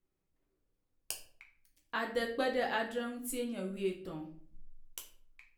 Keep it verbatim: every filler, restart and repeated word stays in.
Ade kpe ɖe adre ŋutie nye wuietɔ̃.